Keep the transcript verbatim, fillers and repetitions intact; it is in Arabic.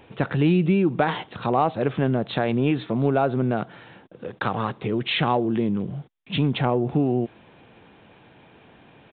تقليدي وبحت، خلاص عرفنا انه تشاينيز، فمو لازم انه كاراتيه وتشاولين وشين تشاو هو.